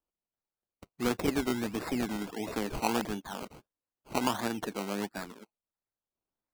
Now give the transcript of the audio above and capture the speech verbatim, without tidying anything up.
Located in the vicinity is also Soligen Palace, summer home to the royal family.